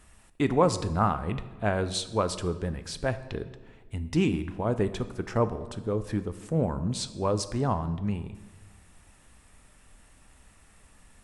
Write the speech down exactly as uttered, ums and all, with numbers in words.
It was denied, as was to have been expected. Indeed, why they took the trouble to go through the forms was beyond me.